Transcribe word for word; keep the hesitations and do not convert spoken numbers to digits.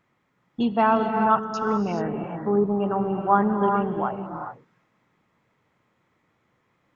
He vowed not to remarry, believing in only one living wife.